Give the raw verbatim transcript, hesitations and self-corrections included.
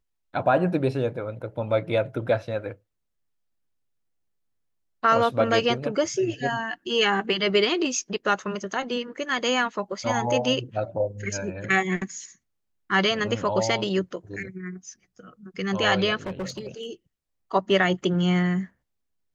Apa aja tuh biasanya tuh untuk pembagian tugasnya tuh? Kalau Kalau sebagai tim pembagian kan tugas sih ya, mungkin iya beda-bedanya di, di platform itu tadi. Mungkin ada yang fokusnya nanti di oh di platformnya Facebook ya. Ads, ada yang nanti Mm, fokusnya di oh YouTube gitu. Ads gitu. Mungkin nanti Oh ada iya yang iya iya. fokusnya Iya. di copywritingnya.